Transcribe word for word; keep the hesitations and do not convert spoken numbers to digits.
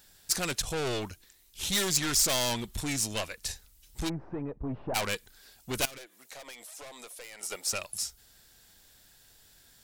It's kind of told, here's your song, please love it. Please sing it, please shout it, without it coming from the fans themselves.